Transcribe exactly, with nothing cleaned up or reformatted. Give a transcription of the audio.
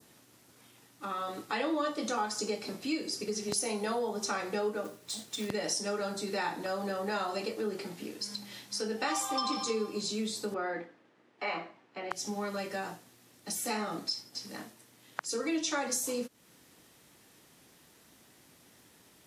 Um, I don't want the dogs to get confused, because if you're saying no all the time, no, don't do this, no, don't do that, no, no, no, they get really confused. So the best thing to do is use the word eh, and it's more like a, a sound to them. So we're going to try to see if